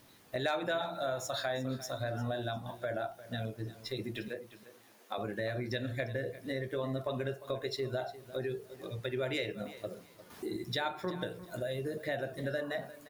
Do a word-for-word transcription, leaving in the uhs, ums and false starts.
എല്ലാവിധ സഹായങ്ങളും സഹകരണങ്ങളെല്ലാം അപ്പേട ഞങ്ങൾക്ക് ചെയ്തിട്ടുണ്ട്. അവരുടെ റീജിയണൽ ഹെഡ് നേരിട്ട് വന്ന് പങ്കെടുക്കുകയൊക്കെ ചെയ്ത ഒരു പരിപാടിയായിരുന്നു അത്. ജാക്ക് ഫ്രൂട്ട്, അതായത് കേരളത്തിൻ്റെ തന്നെ